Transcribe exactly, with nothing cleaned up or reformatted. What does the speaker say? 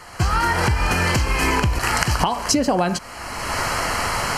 好，介绍完。